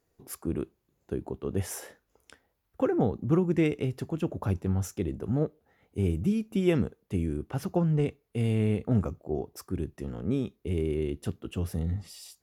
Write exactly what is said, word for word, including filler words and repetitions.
作るということです。これもブログで、えーちょこちょこ書いてますけれども、えー ディーティーエム っていうパソコンで、えー音楽を作るっていうのに、えーちょっと挑戦し